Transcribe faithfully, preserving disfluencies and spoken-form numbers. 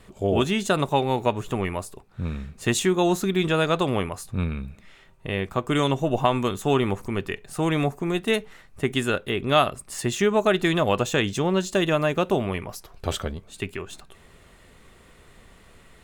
おじいちゃんの顔が浮かぶ人もいますと、うん、世襲が多すぎるんじゃないかと思いますと、うんえー、閣僚のほぼ半分、総理も含めて総理も含めて適材が世襲ばかりというのは私は異常な事態ではないかと思いますと確かに指摘をしたと。